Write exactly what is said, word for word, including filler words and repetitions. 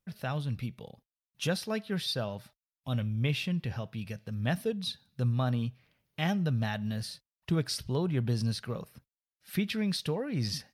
thousand people, just like yourself, on a mission to help you get the methods, the money, and the madness to explode your business growth. Featuring stories